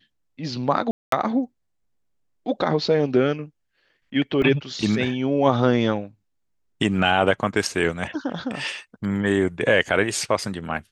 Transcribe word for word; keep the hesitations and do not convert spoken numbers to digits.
esmaga o carro, o carro sai andando e o Toretto E, sem um arranhão. e nada aconteceu, né? Meu Deus. É, cara, eles se esforçam demais.